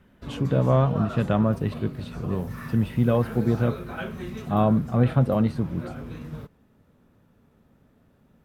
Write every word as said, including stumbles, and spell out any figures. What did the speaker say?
Shooter war und ich ja damals echt wirklich also, ziemlich viele ausprobiert habe. Ähm, aber ich fand es auch nicht so gut.